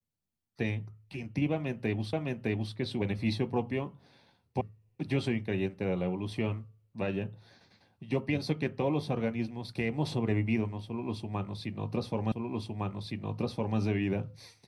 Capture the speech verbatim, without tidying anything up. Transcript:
que intuitivamente, usualmente busque su beneficio propio. por- Yo soy un creyente de la evolución, vaya. Yo pienso que todos los organismos que hemos sobrevivido, no solo los humanos, sino otras formas, solo los humanos, sino otras formas de vida,